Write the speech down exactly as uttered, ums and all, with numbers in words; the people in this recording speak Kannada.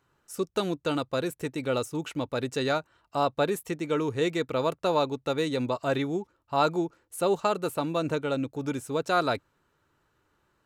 ಸುತ್ತಮುತ್ತಣ ಪರಿಸ್ಥಿತಿಗಳ ಸೂಕ್ಷ್ಮ ಪರಿಚಯ, ಆ ಪರಿಸ್ಥಿತಿಗಳು ಹೇಗೆ ಪ್ರವರ್ತವಾಗುತ್ತವೆ ಎಂಬ ಅರಿವು ಹಾಗೂ ಸೌಹಾರ್ದ ಸಂಬಂಧಗಳನ್ನು ಕುದುರಿಸುವ ಚಾಲಾಕಿ.